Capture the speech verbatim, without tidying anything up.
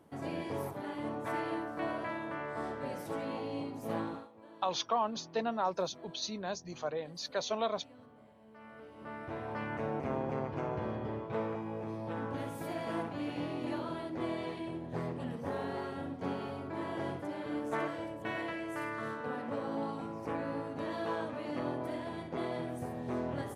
Els cons tenen altres opsines diferents que són les responsables.